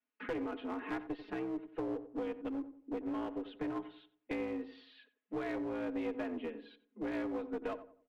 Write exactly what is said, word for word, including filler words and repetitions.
pretty much I have the same thought with them, with Marvel spin-offs, is where were the Avengers? Where was the Doc-